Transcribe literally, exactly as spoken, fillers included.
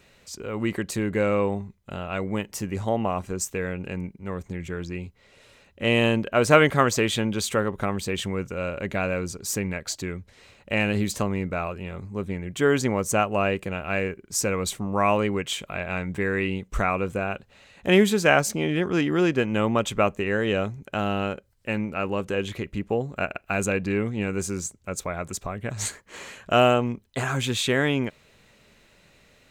a week or two ago, uh, I went to the home office there in, in North New Jersey, and I was having a conversation, just struck up a conversation with uh, a guy that I was sitting next to, and he was telling me about, you know, living in New Jersey and what's that like, and I, I said I was from Raleigh, which I, I'm very proud of that, and he was just asking, he didn't really, really didn't know much about the area, uh, and I love to educate people, uh, as I do, you know, this is, that's why I have this podcast, um, and I was just sharing